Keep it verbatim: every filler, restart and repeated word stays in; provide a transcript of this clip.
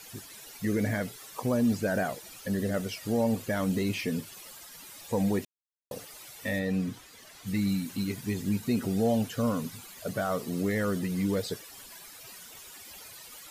you're going to have cleansed that out, and you're going to have a strong foundation from which, and the, the as we think long term about where the U S